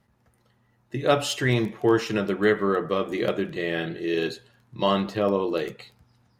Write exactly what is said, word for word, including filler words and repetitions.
The upstream portion of the river above the other dam is Montello Lake.